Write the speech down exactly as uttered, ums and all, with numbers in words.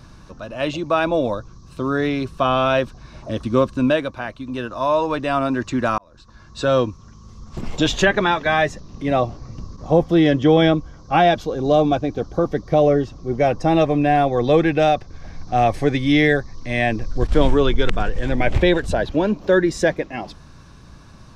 But as you buy more, three, five, and if you go up to the mega pack, you can get it all the way down under two dollars. So just check them out, guys. You know, hopefully you enjoy them. I absolutely love them. I think they're perfect colors. We've got a ton of them now. We're loaded up uh, for the year, and we're feeling really good about it. And they're my favorite size, one thirty-second ounce.